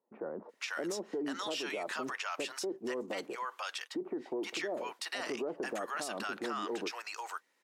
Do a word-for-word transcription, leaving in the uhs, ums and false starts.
Insurance, Insurance, and they'll show you, and they'll coverage, show you options coverage options that fit your, that fit your budget. Get your quote Get today, your quote today at Progressive dot com to join the over